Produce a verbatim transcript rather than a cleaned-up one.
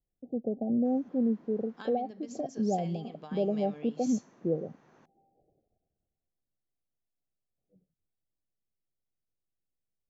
Existe también Finisur I'm in the clásico business of y selling and ahumado, de buying los dos tipos memories. ciegos.